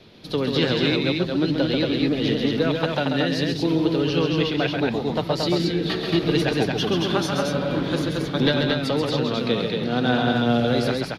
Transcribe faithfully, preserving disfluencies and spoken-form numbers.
توجه لابد من تغيير الايماج جديده حتى الناس يكونوا متوجهين ماشي مع الحكومه تفاصيل في رئيس الحكومه. شكون خاص لا لا تصورش هكاك انا رئيس